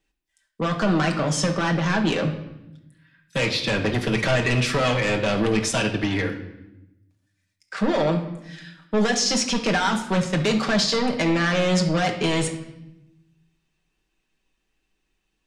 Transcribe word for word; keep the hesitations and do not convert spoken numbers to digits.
Welcome, Michael. So glad to have you. Thanks, Jen. Thank you for the kind intro, and I'm uh, really excited to be here. Cool. Well, let's just kick it off with the big question, and that is, what is